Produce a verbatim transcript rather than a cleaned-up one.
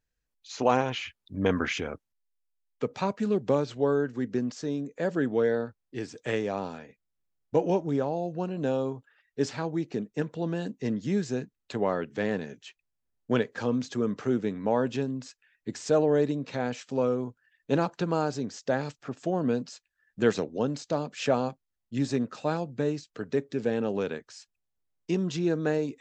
slash membership. The popular buzzword we've been seeing everywhere is A I. But what we all want to know is how we can implement and use it to our advantage when it comes to improving margins, accelerating cash flow, and optimizing staff performance. There's a one-stop shop using cloud-based predictive analytics. M G M A